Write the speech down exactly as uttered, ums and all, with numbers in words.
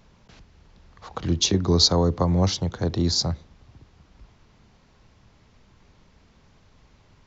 включи голосовой помощник алиса